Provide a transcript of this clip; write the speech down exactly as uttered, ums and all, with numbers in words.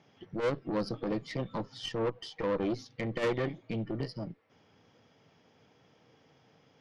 His work was a collection of short stories entitled "Into the Sun".